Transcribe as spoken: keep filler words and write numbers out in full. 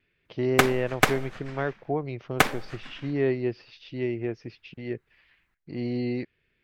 que era um filme que marcou a minha infância. Eu assistia e assistia e reassistia. E